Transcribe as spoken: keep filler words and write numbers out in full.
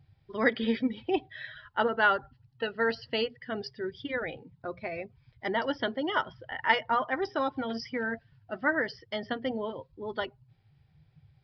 Lord gave me about the verse, faith comes through hearing, okay? And that was something else. I, I'll ever so often I'll just hear a verse and something will, will like